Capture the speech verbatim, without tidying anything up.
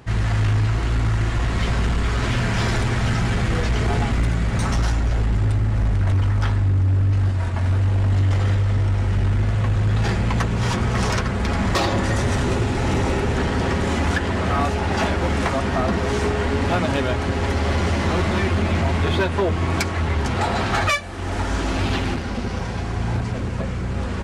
Vol.